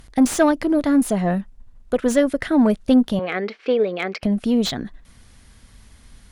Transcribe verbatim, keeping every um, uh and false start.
and so I could not answer her, but was overcome with thinking and feeling and confusion.